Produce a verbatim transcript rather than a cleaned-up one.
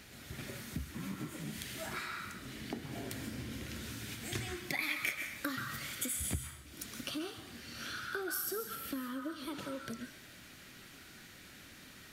Back. Oh, this. Okay. Oh, so far we had open.